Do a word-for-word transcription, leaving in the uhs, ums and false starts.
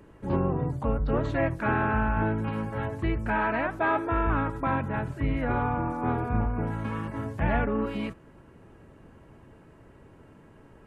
kò tó ṣe ká tí kàrẹ́ bá máa padà sí ọ ẹrù ikú.